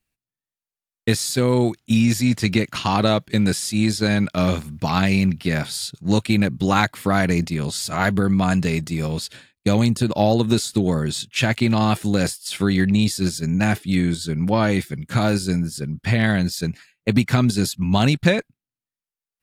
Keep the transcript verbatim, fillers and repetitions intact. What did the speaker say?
It's so easy to get caught up in the season of buying gifts, looking at Black Friday deals, Cyber Monday deals, going to all of the stores, checking off lists for your nieces and nephews and wife and cousins and parents. And it becomes this money pit.